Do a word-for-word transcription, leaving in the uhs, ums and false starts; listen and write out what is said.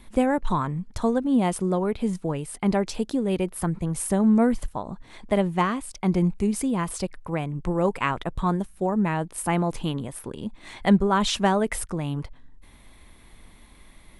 Thereupon, Ptolemaeus lowered his voice and articulated something so mirthful that a vast and enthusiastic grin broke out upon the four mouths simultaneously, and Blachevelle exclaimed,